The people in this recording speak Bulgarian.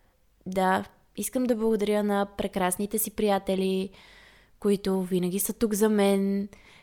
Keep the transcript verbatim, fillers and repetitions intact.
Да, искам да благодаря на прекрасните си приятели, които винаги са тук за мен,